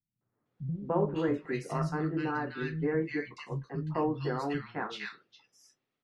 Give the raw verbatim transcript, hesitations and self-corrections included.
Both races are undeniably very difficult and pose their own challenges.